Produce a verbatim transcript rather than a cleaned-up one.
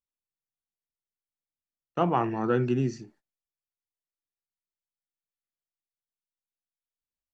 طبعا ما هو ده انجليزي.